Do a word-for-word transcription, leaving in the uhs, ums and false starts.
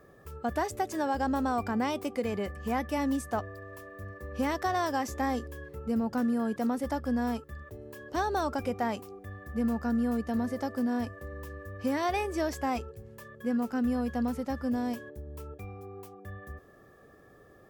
私たちのわがままを叶えてくれるヘアケアミスト。ヘアカラーがしたい、でも髪を傷ませたくない。パーマをかけたい、でも髪を傷ませたくない。ヘアアレンジをしたい、でも髪を傷ませたくない。